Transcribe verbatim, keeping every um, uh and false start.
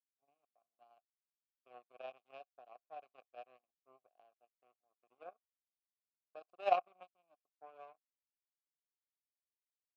and that is without it yet, but I'll try to get better and improve as I create more videos. But today I'll be making a tutorial